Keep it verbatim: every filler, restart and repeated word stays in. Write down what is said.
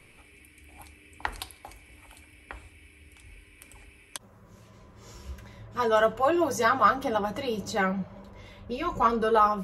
Allora, poi lo usiamo anche in lavatrice. Io quando lavo